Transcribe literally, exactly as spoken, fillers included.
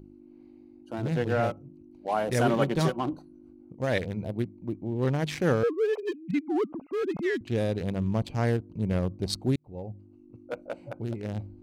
Trying to yeah, figure out why it yeah, sounded we, like we a chipmunk. Right, and we, we we're not sure. People would prefer to hear Jed in a much higher, you know, the squeakquel. we uh,